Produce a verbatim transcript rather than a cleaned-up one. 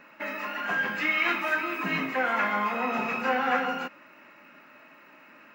जीवन बिताऊंगा।